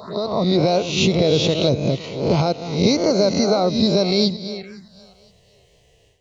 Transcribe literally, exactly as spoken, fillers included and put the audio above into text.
amivel sikeresek lettek. Tehát kétezer-tizenhárom tizennégy